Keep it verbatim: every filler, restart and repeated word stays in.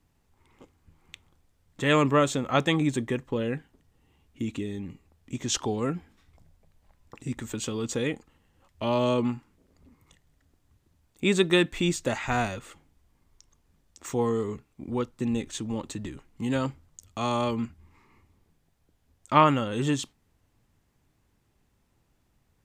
Jalen Brunson, I think he's a good player. He can he can score. He can facilitate. Um, he's a good piece to have for what the Knicks want to do, you know? Um, I don't know. It's just